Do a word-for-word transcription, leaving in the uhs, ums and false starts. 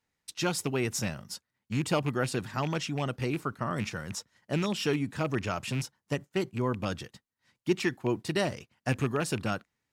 It's just the way it sounds. You tell Progressive how much you want to pay for car insurance, and they'll show you coverage options that fit your budget. Get your quote today at Progressive dot com.